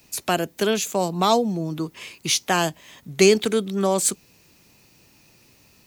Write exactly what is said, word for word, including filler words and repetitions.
para transformar o mundo está dentro do nosso